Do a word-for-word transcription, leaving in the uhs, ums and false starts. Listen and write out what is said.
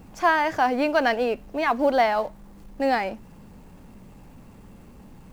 ใช่ค่ะยิ่งกว่านั้นอีกไม่อยากพูดแล้วเหนื่อย